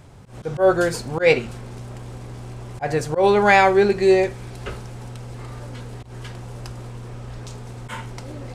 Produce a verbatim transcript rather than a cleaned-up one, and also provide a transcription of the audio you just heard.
the burger's ready. I just roll around really good.